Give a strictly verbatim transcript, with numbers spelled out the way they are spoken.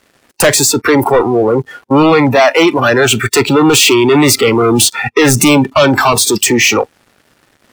Texas Supreme Court ruling, ruling that eight-liners, a particular machine in these game rooms, is deemed unconstitutional.